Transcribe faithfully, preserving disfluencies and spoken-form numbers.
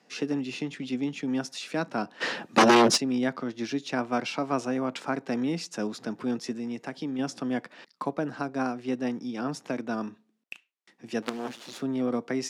siedemdziesięciu dziewięciu miast świata badającymi jakość życia Warszawa zajęła czwarte miejsce, ustępując jedynie takim miastom jak Kopenhaga, Wiedeń i Amsterdam. Wiadomości z Unii Europejskiej